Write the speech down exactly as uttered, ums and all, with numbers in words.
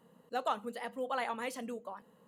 แล้วก่อนคุณจะ approve อะไรเอามาให้ฉันดูก่อน